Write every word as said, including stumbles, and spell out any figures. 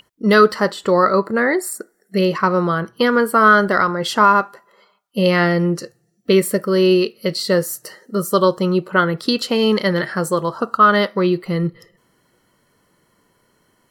no-touch door openers. They have them on Amazon. They're on my shop. And basically, it's just this little thing you put on a keychain, and then it has a little hook on it where you can